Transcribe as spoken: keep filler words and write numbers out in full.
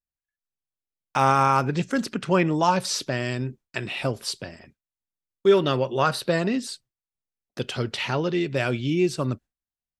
Uh, the difference between lifespan and health span. We all know what lifespan is. The totality of our years on the